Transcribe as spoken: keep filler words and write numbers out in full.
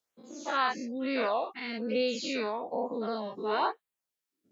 iki saat buluyor. Yani değişiyor okuldan okula.